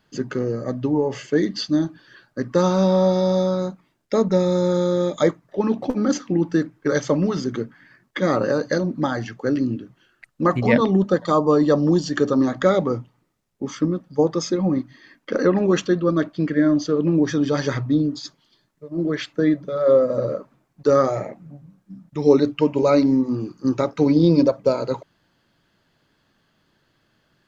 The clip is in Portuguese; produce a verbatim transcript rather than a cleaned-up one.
a Duel of Fates, né? Aí tá... tá, tá. Aí quando começa a luta, essa música, cara, é, é mágico, é lindo. Mas e quando é... a luta acaba e a música também acaba, o filme volta a ser ruim. Cara, eu não gostei do Anakin criança, eu não gostei do Jar Jar Binks, eu não gostei da, da, do rolê todo lá em, em Tatooine, da, da, da